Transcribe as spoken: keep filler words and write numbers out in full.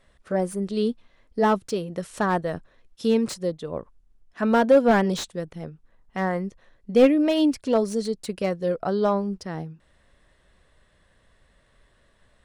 Presently, Loveday, the father, came to the door. Her mother vanished with him, and they remained closeted together a long time.